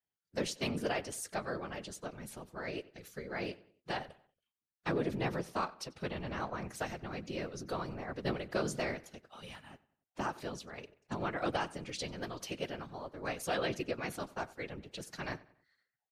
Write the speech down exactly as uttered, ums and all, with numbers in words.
there's things that I discover when I just let myself write, like free write, that I would have never thought to put in an outline because I had no idea it was going there. But then when it goes there, it's like, oh yeah, that, that feels right. I wonder, oh, that's interesting. And then I'll take it in a whole other way. So I like to give myself that freedom to just kind of